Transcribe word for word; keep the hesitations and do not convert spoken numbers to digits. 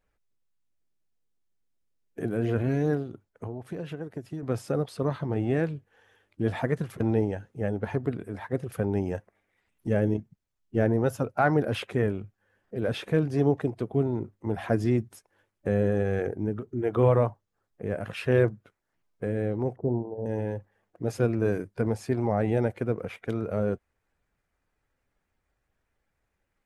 الاشغال، هو في اشغال كتير، بس انا بصراحه ميال للحاجات الفنيه، يعني بحب ال- الحاجات الفنيه. يعني يعني مثلا اعمل اشكال. الاشكال دي ممكن تكون من حديد، آه، نج- نجاره، آه، اخشاب، آه، ممكن آه، مثلا تماثيل معينه كده باشكال. آه،